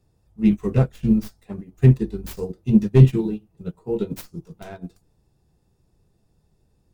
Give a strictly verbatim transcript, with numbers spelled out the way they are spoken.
reproductions can be printed and sold individually in accordance with the band.